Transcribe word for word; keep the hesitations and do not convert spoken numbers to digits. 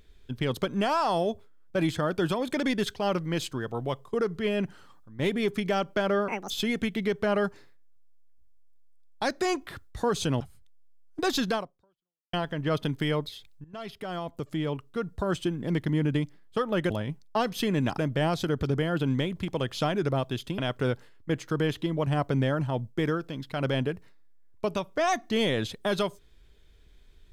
in Fields. But now that he's hurt, there's always going to be this cloud of mystery over what could have been, or maybe if he got better, or we'll see if he could get better. I think, personally, this is not a personal attack on Justin Fields. Nice guy off the field, good person in the community, certainly good. I've seen enough. Ambassador for the Bears and made people excited about this team after Mitch Trubisky and what happened there and how bitter things kind of ended. But the fact is, as a